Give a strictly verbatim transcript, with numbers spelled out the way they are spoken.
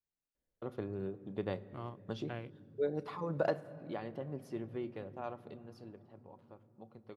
في البداية. اه، ماشي. اي. وتحاول بقى ت- يعني تعمل سيرفي كده، تعرف ايه الناس اللي بتحبه اكتر، ممكن